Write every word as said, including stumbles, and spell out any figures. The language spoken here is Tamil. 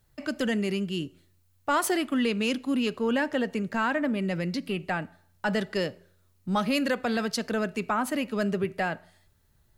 தயக்கத்துடன் நெருங்கி பாசறைக்குள்ளே மேற்கூறிய கோலாகலத்தின் காரணம் என்னவென்று கேட்டான். அதற்கு, மகேந்திர பல்லவ சக்கரவர்த்தி பாசறைக்கு வந்து விட்டார்.